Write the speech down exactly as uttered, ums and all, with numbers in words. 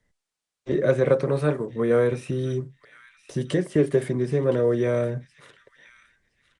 Eh, Hace rato no salgo. Voy a ver si, si que si este fin de semana voy a,